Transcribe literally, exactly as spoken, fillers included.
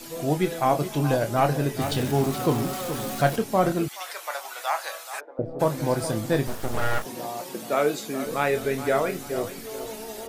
Covid ஆபத்துள்ள நாடுகளுக்கு செல்வோருக்கும் கட்டுப்பாடுகள் விதிக்கப்பட உள்ளதாக ஸ்காட் மோரிசன் தெரிவித்தார். Those who may have been going for